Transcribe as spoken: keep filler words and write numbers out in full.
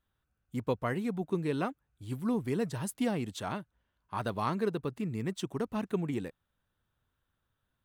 இப்ப பழைய புக்குங்க எல்லாம் இவ்ளோ விலை ஜாஸ்தியா ஆயிருச்சா! அத வாங்கறத பத்தி நினைச்சு கூட பார்க்க முடியல.